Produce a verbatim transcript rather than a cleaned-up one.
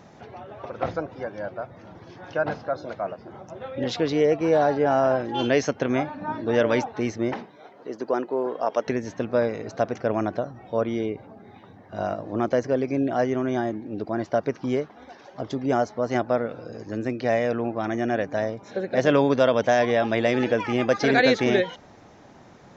प्रदर्शन किया गया था, क्या निष्कर्ष निकाला सर? निष्कर्ष ये है कि आज जो नए सत्र में दो हज़ार बाईस तेईस में इस दुकान को आपातकालीन स्थल पर स्थापित करवाना था और ये होना था इसका, लेकिन आज इन्होंने यहाँ दुकान स्थापित की है। अब चूँकि आसपास यहाँ पर जनसंख्या है, लोगों को आना जाना रहता है, ऐसे लोगों के द्वारा बताया गया, महिलाएं भी निकलती हैं, बच्चे भी निकलते हैं।